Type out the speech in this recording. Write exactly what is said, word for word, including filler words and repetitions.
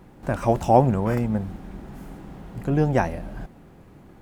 แต่เขาท้องอยู่นะเว้ยมันก็เรื่องใหญ่อะ